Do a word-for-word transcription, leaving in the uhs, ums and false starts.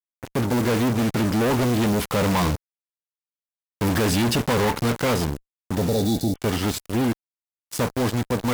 под благовидным предлогом ему в карман. В газете порок наказан, добродетель торжествует, сапожник под